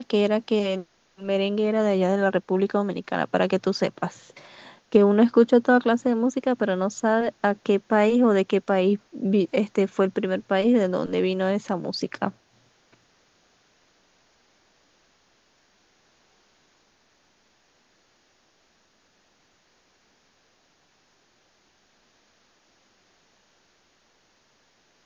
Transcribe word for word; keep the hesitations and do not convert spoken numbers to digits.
que era que el merengue era de allá de la República Dominicana, para que tú sepas. Que uno escucha toda clase de música, pero no sabe a qué país o de qué país vi- este fue el primer país de donde vino esa música.